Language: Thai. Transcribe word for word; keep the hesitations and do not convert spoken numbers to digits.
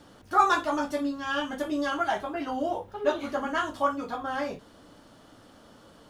ก็มันกำลังจะมีงานมันจะมีงานเมื่อไหร่ก็ไม่รู้แล้วคุณจะมานั่งทนอยู่ทำไม